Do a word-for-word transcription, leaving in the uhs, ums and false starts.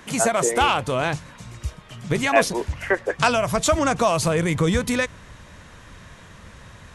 Chi ah, sarà sì. stato, eh? Vediamo eh, se... Allora, facciamo una cosa, Enrico, io ti leggo